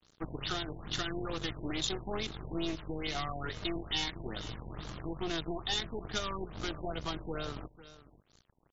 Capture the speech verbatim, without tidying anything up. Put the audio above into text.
the tri trianoic exclamation point means they are inactive. This one has more active code, but it's got a bunch of